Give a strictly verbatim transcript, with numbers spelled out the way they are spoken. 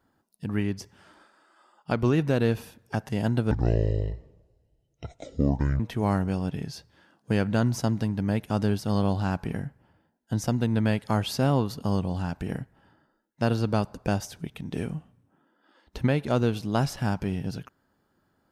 It reads, I believe that if, at the end of it all, according to our abilities, we have done something to make others a little happier, and something to make ourselves a little happier, that is about the best we can do. To make others less happy is a